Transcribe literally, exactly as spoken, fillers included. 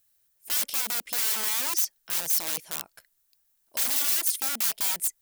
For K D P R News, I'm Soy Hawk. Over the last few decades,